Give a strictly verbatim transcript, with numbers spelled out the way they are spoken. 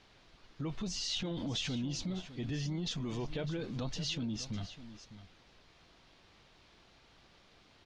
L'opposition au sionisme est désignée sous le vocable d'antisionisme.